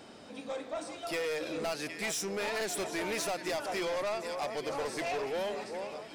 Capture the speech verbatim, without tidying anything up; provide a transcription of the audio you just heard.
και να ζητήσουμε έστω την ίστατη αυτή ώρα από τον Πρωθυπουργό